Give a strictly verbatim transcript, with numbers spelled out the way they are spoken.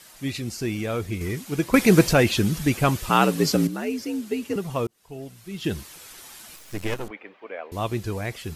Vision C E O here with a quick invitation to become part of this amazing beacon of hope called Vision. Together we can put our love into action